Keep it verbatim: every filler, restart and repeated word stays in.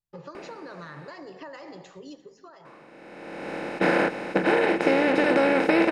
挺丰盛的嘛，那你看来你厨艺不错呀。其实这个都是非常。